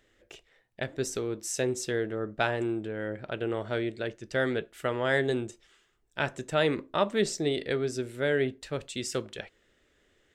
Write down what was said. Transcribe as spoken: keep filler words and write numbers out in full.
episodes censored or banned, or I don't know how you'd like to term it, from Ireland at the time. Obviously, it was a very touchy subject.